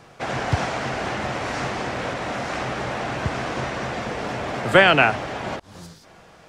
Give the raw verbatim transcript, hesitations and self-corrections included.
Werner.